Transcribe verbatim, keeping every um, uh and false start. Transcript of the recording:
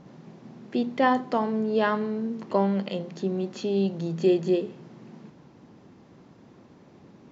Pita Tom Yam Goong and Kimchi Jjigae